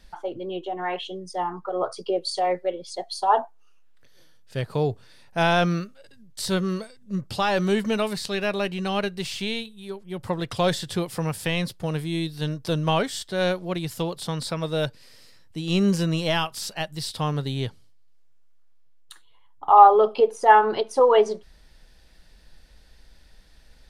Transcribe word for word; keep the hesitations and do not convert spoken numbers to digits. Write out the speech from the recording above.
I think the new generation's um, got a lot to give, so ready to step aside. Fair call. Um, some player movement, obviously, at Adelaide United this year. You're, you're probably closer to it from a fan's point of view than than most. Uh, what are your thoughts on some of the the ins and the outs at this time of the year? Oh, look, it's um, it's always a